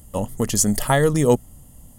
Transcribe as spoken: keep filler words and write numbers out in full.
which is entirely open